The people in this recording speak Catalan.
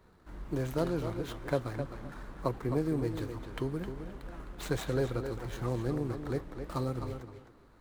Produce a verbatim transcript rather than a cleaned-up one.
Des d'aleshores, cada any, el primer diumenge d'octubre, se celebra tradicionalment un aplec a l'ermita.